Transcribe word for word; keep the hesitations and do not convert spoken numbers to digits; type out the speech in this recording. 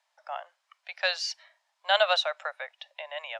gone. Because none of us are perfect in any